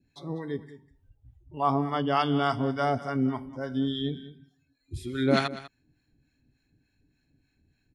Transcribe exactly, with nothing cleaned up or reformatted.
رسولك اللهم اجعلنا هداة مهتدين. بسم الله